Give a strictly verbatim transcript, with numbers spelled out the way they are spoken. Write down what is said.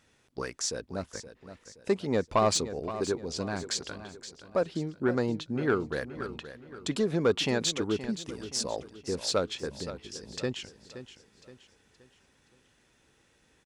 Blake said nothing, thinking it possible that it was an accident, but he remained near Redmond to give him a chance to repeat the insult if such had been his intention.